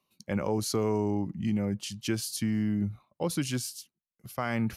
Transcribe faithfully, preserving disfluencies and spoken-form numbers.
and also, you know, just to also just find